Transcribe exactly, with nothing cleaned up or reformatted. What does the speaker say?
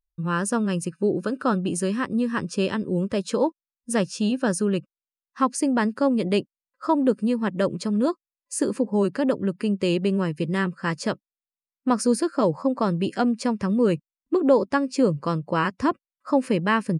hóa do ngành dịch vụ vẫn còn bị giới hạn như hạn chế ăn uống tại chỗ, giải trí và du lịch. Học sinh bán công nhận định, không được như hoạt động trong nước, sự phục hồi các động lực kinh tế bên ngoài Việt Nam khá chậm. Mặc dù xuất khẩu không còn bị âm trong tháng mười, mức độ tăng trưởng còn quá thấp, không phẩy ba phần